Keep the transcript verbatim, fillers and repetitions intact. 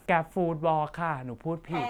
แกฟูดบอลค่ะหนูพูดผิด